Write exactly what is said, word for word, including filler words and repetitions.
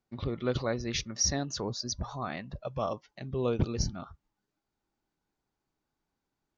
include localization of sound sources behind, above, and below the listener.